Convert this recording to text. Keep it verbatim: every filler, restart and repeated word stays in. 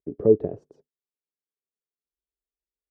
and protests.